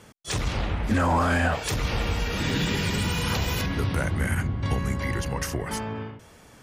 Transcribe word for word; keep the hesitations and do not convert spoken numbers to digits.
You know, I, uh... The Batman, only theaters March fourth.